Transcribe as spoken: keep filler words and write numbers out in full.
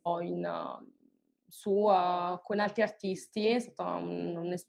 in su uhm, con altri artisti, è stata un un'es